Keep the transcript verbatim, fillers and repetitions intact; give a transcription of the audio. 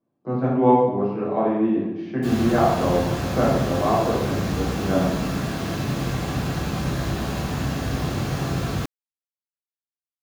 哥森多湖是奥地利施蒂利亚州塞尔德巴赫县的一个市镇。